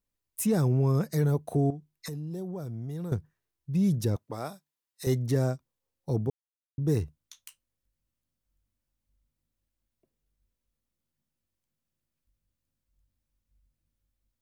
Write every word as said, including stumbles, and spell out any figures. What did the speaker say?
tí àwọn ẹranko ẹlẹ́wà mìíràn bíi ìjàpá, ẹja, ọ̀bọ àti bẹ́ẹ̀ bẹ́ẹ̀.